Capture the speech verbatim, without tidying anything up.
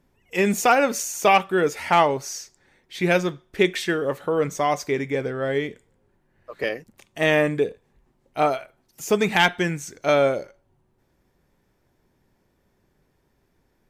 inside of Sakura's house, she has a picture of her and Sasuke together, right? Okay. And uh, something happens. Uh,